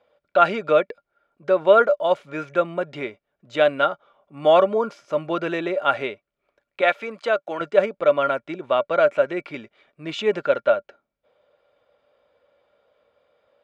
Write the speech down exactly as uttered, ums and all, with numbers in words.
काही got the word of विस्डममध्ये, ज्यांना Mormons संबोधलेले आहे, कॅफीनच्या कोणत्याही प्रमाणातील वापराचा देखील निषेध करतात.